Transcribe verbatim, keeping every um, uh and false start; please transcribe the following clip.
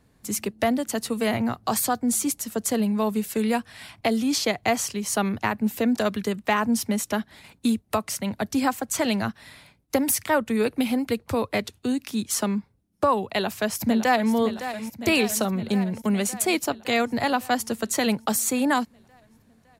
bandetatoveringer, og så den sidste fortælling, hvor vi følger Alicia Ashley, som er den femdobbelte verdensmester i boksning. Og de her fortællinger, dem skrev du jo ikke med henblik på at udgive som bog allerførst, men derimod dels som en universitetsopgave, den allerførste fortælling, og senere